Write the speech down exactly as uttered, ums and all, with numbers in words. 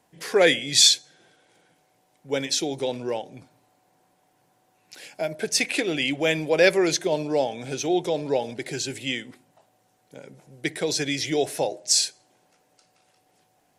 praise when it's all gone wrong. And particularly when whatever has gone wrong has all gone wrong because of you, uh, because it is your fault.